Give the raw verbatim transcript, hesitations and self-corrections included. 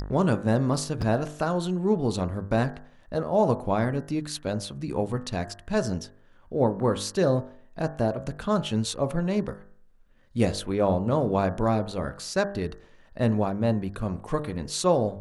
One of them must have had a thousand rubles on her back, and all acquired at the expense of the overtaxed peasant, or worse still, at that of the conscience of her neighbor. Yes, we all know why bribes are accepted, and why men become crooked in soul,